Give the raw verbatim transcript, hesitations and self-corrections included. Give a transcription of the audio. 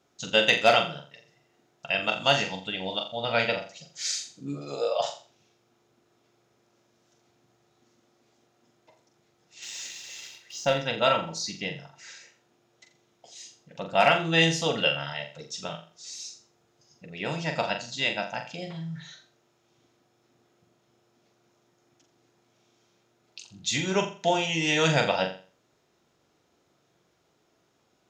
ちょっとだいたいガラムなんだよね。ま、マジで本当におなお腹痛かったきた。うわ久々にガラムも空いてんな。やっぱガラムメンソールだな、やっぱ一番。でもよんひゃくはちじゅうえんが高えな。じゅうろっぽん入りでよんひゃくはちじゅう